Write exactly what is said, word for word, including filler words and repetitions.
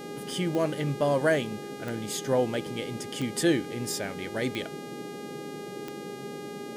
Q one in Bahrain, and only Stroll making it into Q two in Saudi Arabia.